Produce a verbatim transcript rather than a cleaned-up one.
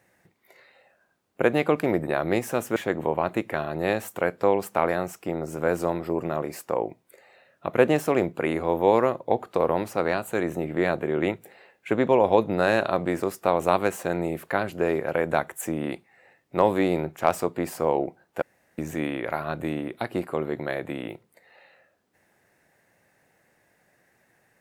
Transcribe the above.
Pred niekoľkými dňami sa svedček vo Vatikáne stretol s talianskym zväzom žurnalistov a predniesol im príhovor, o ktorom sa viacerí z nich vyjadrili, že by bolo hodné, aby zostal zavesený v každej redakcii novín, časopisov, televízií, rádií, akýchkoľvek médií.